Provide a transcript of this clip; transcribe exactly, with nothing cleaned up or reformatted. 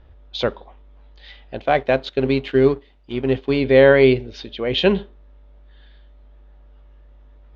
circle. In fact, that's going to be true even if we vary the situation.